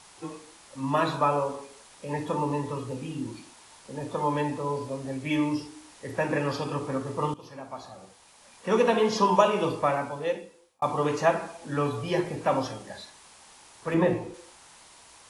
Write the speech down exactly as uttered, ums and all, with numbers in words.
más valor en estos momentos de virus, en estos momentos donde el virus está entre nosotros, pero que pronto será pasado. Creo que también son válidos para poder aprovechar los días que estamos en casa. Primero,